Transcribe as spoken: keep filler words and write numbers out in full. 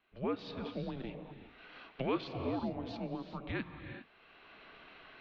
Bless his holy name. Bless the Lord, O my soul, and forget